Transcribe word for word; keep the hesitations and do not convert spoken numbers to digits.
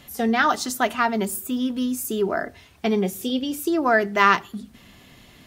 So now it's just like having a C V C word. And in a C V C word, that